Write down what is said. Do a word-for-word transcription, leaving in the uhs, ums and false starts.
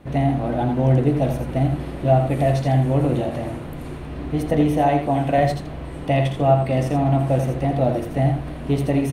हैं और अनबोल्ड भी कर सकते हैं, जो आपके टेक्स्ट अनबोल्ड हो जाते हैं। इस तरीके से आई कॉन्ट्रास्ट टेक्स्ट को आप कैसे ऑन ऑफ कर सकते हैं, तो देखते हैं किस तरीके से